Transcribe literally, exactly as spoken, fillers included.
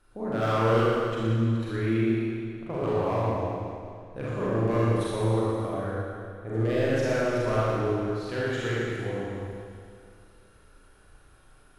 For an hour, two, three, a little while. Then for a moment was over the fire, and the man sat on his rock wood, staring straight before him.